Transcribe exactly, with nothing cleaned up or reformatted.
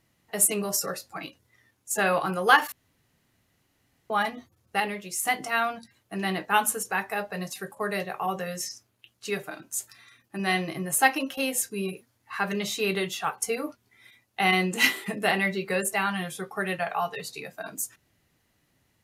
a single source point. So on the left one, the energy is sent down and then it bounces back up and it's recorded at all those geophones. And then in the second case, we have initiated shot two and the energy goes down and is recorded at all those geophones.